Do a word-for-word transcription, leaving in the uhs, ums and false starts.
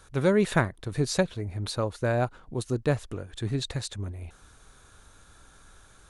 The very fact of his settling himself there was the death-blow to his testimony.